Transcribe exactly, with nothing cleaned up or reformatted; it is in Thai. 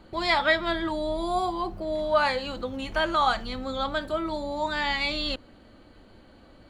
กูอยากให้มันรู้ว่ากูอยู่ตรงนี้ตลอดไงมึงแล้วมันก็รู้ไง